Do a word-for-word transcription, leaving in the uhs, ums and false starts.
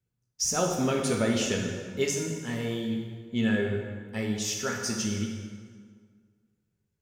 Self-motivation isn't a, you know, a strategy